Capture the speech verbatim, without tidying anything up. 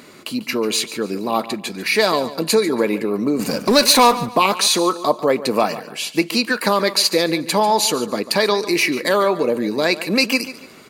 Keep drawers securely locked into their shell until you're ready to remove them. And let's talk box sort upright dividers. They keep your comics standing tall, sorted by title, issue, era, whatever you like, and make it